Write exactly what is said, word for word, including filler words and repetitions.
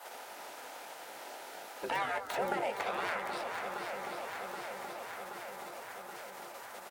There are too many cars.